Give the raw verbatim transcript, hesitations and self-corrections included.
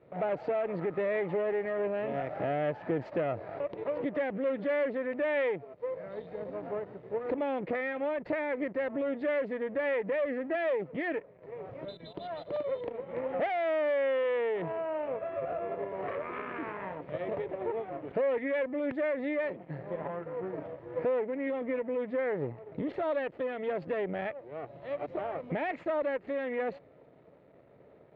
About Sutton, he's got the eggs ready and everything. Yeah, that's good stuff. Let's get that blue jersey today. Come on, Cam, one time, get that blue jersey today. Day's a day, get it. Hey! Hood, you got a blue jersey yet? Hood, when are you going to get a blue jersey? You saw that film yesterday, Mac. Yeah, I saw it. Mac saw that film yesterday.